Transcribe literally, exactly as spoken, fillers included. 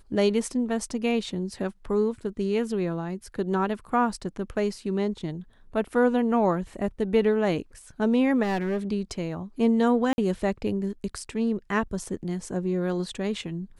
Latest investigations have proved that the Israelites could not have crossed at the place you mention, but further north at the Bitter Lakes, a mere matter of detail, in no way affecting the extreme appositeness of your illustration.